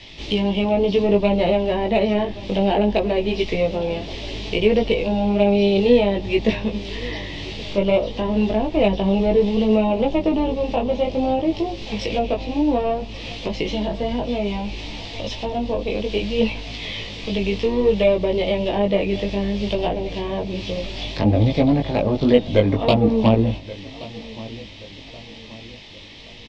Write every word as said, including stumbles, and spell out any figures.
yang hewannya juga udah banyak yang nggak ada ya, udah nggak lengkap lagi gitu ya Bang ya. Jadi udah kayak mengurangi niat gitu. Kalau tahun berapa ya, tahun dua ribu lima belas atau dua ribu empat belas saya kemarin tuh masih lengkap semua, masih sehat-sehatnya ya. Kok sekarang kok kayak udah kayak gini, udah gitu udah banyak yang nggak ada gitu kan, udah nggak lengkap gitu. Kandangnya kayak mana Kak waktu lihat dari depan kemarin?